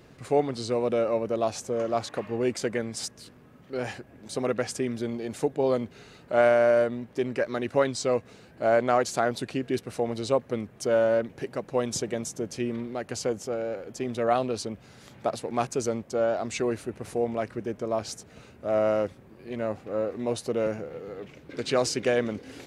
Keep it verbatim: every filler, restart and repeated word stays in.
performances over the over the last uh, last couple of weeks against uh, some of the best teams in, in football, and um, didn't get many points. So uh, now it's time to keep these performances up and uh, pick up points against the team, like I said, uh, teams around us, and that's what matters. And uh, I'm sure if we perform like we did the last, uh, you know, uh, most of the uh, the Chelsea game and